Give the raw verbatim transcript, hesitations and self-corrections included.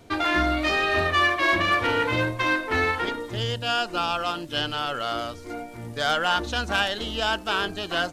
Dictators are ungenerous, their actions highly advantageous.